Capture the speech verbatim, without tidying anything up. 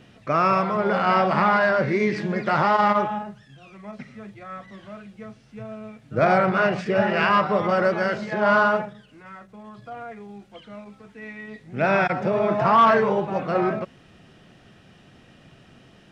कामलाभाय हि स्मृतः धर्मस्य यापवर्गस्य नाथोठायोपकल्पते